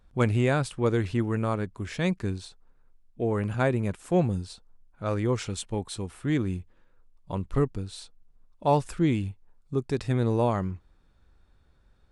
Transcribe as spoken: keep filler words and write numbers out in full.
When he asked whether he were not at Gushenka's or in hiding at Foma's, Alyosha spoke so freely, on purpose. All three looked at him in alarm.